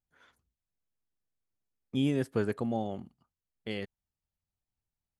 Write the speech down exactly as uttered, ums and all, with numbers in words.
Y después de como